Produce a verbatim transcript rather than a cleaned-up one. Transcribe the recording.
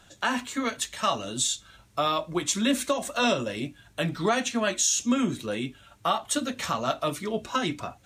accurate colours uh, which lift off early and graduate smoothly up to the colour of your paper.